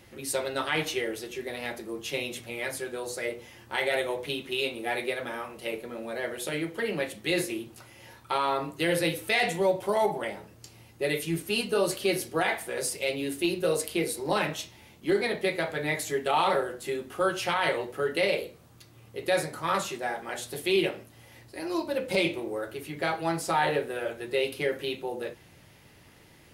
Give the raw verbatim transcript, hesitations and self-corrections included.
Maybe some in the high chairs that you're going to have to go change pants, or they'll say, I got to go pee-pee, and you got to get them out and take them and whatever. So you're pretty much busy. Um, there's a federal program that if you feed those kids breakfast and you feed those kids lunch, you're going to pick up an extra dollar or two per child per day. It doesn't cost you that much to feed them. So a little bit of paperwork if you've got one side of the, the daycare people that